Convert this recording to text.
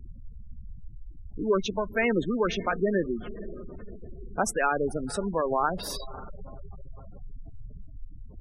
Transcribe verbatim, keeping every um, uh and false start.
We worship our families. We worship identity. That's the idols in some of our lives.